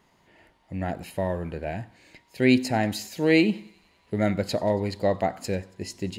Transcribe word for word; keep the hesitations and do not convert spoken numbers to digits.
and write the four under there. three times three, remember to always go back to this digit